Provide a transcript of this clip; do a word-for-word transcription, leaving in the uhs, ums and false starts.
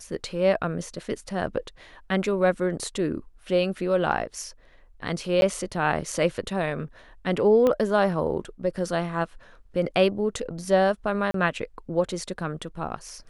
that here are Mister Fitzherbert and your reverence too, fleeing for your lives. And here sit I, safe at home, and all as I hold, because I have been able to observe by my magic what is to come to pass.